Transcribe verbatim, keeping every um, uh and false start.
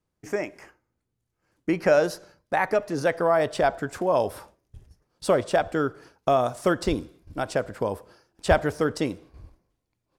you think? Because back up to Zechariah chapter twelve. Sorry, chapter uh, thirteen. Not chapter twelve. Chapter thirteen.